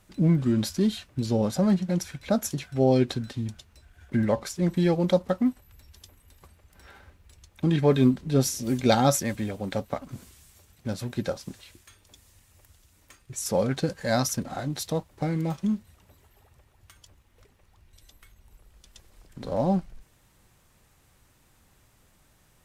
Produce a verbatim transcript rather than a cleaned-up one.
ungünstig. So, jetzt haben wir hier ganz viel Platz. Ich wollte die Blocks irgendwie hier runterpacken. Und ich wollte das Glas irgendwie hier runterpacken. Ja, so geht das nicht. Ich sollte erst den einen Stockpile machen. So.